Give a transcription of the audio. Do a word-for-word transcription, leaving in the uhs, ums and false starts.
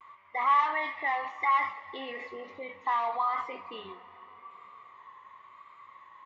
The highway goes southeast into Tawas City.